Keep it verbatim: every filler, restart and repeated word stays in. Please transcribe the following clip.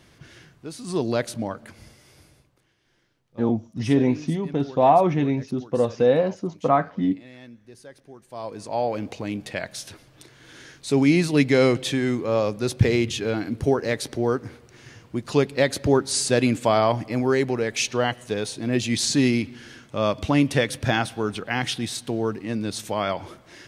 This is a Lexmark. Eu gerencio o pessoal, gerencio os processos para que... And this export file is all in plain text. So we easily go to uh, this page, uh, import export. We click export setting file, and we're able to extract this. And as you see, uh, plain text passwords are actually stored in this file.